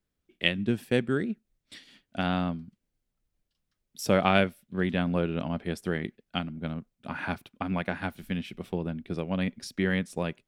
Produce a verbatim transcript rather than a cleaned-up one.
end of February. Um, so I've re-downloaded it on my P S three, and I'm gonna, I have to, I'm like, I have to finish it before then because I want to experience like